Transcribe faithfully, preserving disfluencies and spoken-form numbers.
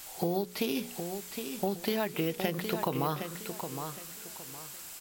Og tid, og tid hadde jeg tenkt å komme.